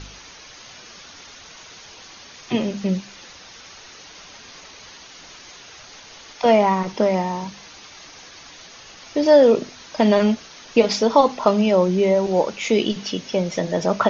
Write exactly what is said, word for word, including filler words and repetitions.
嗯嗯嗯，对啊对啊，就是可能有时候朋友约我去一起健身的时候，可